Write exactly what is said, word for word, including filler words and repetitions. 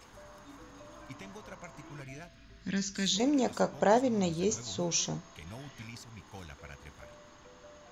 Расскажи мне, как правильно есть суши.